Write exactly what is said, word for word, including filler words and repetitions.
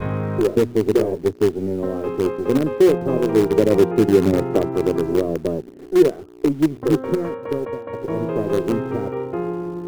This was a bad decision in a lot of cases, and I'm sure probably whatever studio may have fucked with it as well, but yeah, you, you can't go back and try to recap